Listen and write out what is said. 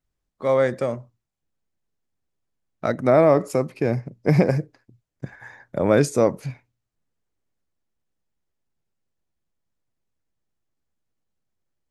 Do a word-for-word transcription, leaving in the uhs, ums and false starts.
Qual é então? Ragnarok, sabe o que é? É o mais top.